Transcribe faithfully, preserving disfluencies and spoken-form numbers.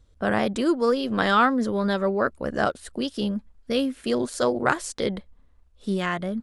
But I do believe my arms will never work without squeaking. They feel so rusted," he added.